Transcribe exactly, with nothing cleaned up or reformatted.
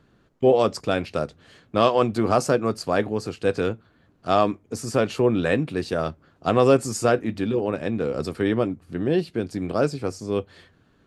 Vorortskleinstadt. Na, und du hast halt nur zwei große Städte. Ähm, es ist halt schon ländlicher. Andererseits ist es halt Idylle ohne Ende. Also für jemanden wie mich, ich bin siebenunddreißig, weißt du so,